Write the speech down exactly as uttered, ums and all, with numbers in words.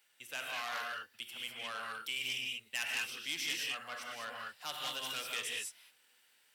that are becoming more gaining national distribution are much more health wellness focused.